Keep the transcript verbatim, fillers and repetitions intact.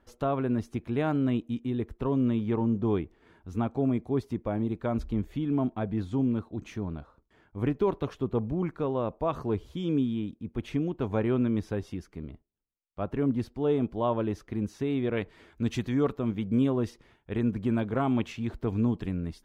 ставлена стеклянной и электронной ерундой, знакомой Кости по американским фильмам о безумных ученых. В ретортах что-то булькало, пахло химией и почему-то вареными сосисками. По трем дисплеям плавали скринсейверы, на четвертом виднелась рентгенограмма чьих-то внутренностей.